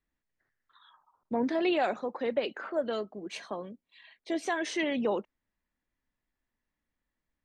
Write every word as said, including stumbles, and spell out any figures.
蒙特利尔和魁北克的古城，就像是有